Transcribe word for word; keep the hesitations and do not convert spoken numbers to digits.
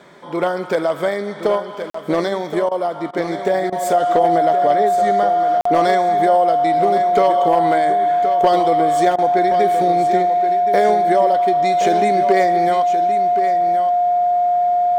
durante l'Avvento non è un viola di penitenza come la Quaresima, non è un viola di lutto come quando lo usiamo per i defunti, è un viola che dice l'impegno